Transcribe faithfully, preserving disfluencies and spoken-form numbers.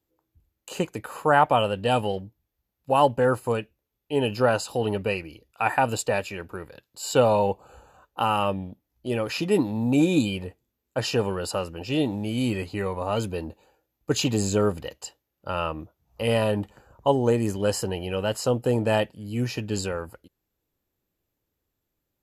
kick the crap out of the devil while barefoot in a dress holding a baby. I have the statue to prove it. So, um, you know, she didn't need a chivalrous husband. She didn't need a hero of a husband, but she deserved it. Um, and all the ladies listening, you know, that's something that you should deserve.